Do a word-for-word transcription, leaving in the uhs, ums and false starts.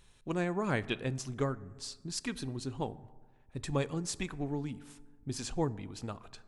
When I arrived at Ensley Gardens, Miss Gibson was at home, and to my unspeakable relief, Missus Hornby was not.